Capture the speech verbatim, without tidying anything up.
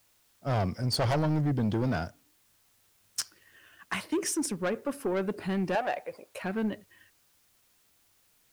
Um, and so how long have you been doing that? I think since right before the pandemic. I think Kevin